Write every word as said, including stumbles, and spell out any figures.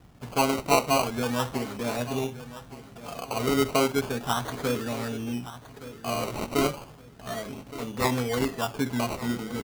Call this pop out a good muscle with a good hospital. Uh, I really focused and concentrated on uh, stuff. Um, and gaining weight, I took my food.